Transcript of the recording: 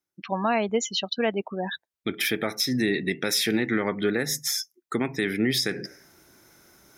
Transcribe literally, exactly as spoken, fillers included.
Pour moi, aider, c'est surtout la découverte. Donc, tu fais partie des, des passionnés de l'Europe de l'Est. Comment t'es venue cette